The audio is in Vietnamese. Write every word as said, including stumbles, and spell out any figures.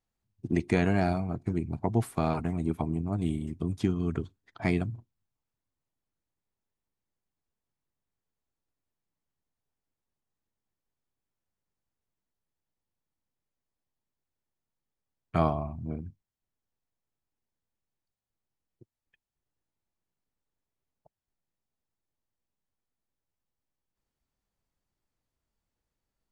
liệt kê nó ra và cái việc mà có buffer để mà dự phòng cho nó thì vẫn chưa được hay lắm. Ờ, ừ.